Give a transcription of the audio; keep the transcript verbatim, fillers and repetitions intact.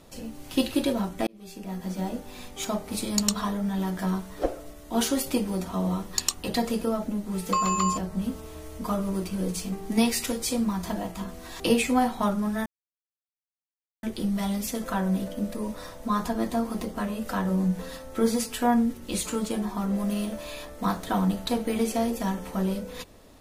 খিটখিটে ভাবটাই বেশি দেখা যায়, সবকিছু যেন ভালো না লাগা, অস্বস্তি বোধ হওয়া, এটা থেকেও আপনি বুঝতে পারবেন যে আপনি গর্ভবতী হয়েছেন। নেক্সট হচ্ছে মাথা ব্যথা। এই সময় হরমোনাল ইমব্যালেন্সের কারণে কিন্তু মাথা ব্যথাও হতে পারে, কারণ প্রোজেস্টেরন এস্ট্রোজেন হরমোনের মাত্রা অনেকটা বেড়ে যায়, যার ফলে